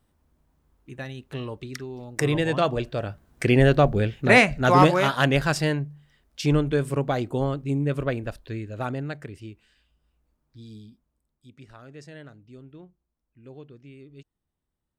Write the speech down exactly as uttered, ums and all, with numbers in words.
Ήταν η κλοπή του... Κρίνεται το ΑΠΟΕΛ τώρα. Κρίνεται το ΑΠΟΕΛ. Ρε, να, το να δούμε αν έχασε τσίνον το ευρωπαϊκό, την ευρωπαϊκή ταυτότητα. Θα μένει να κριθεί. Οι, οι πιθανότητες είναι εναντίον του λόγω του ότι